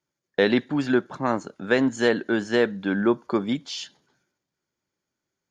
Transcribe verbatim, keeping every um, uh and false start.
Elle épouse le prince Wenzel Eusèbe de Lobkowicz.